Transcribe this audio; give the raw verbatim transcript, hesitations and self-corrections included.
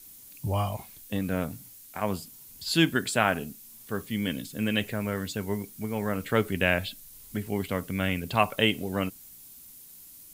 Wow. And uh, I was super excited for a few minutes. And then they come over and said, we're, we're going to run a trophy dash before we start the main. The top eight will run